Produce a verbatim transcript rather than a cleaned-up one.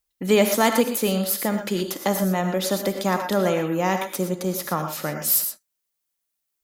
The athletic teams compete as members of the Capital Area Activities Conference.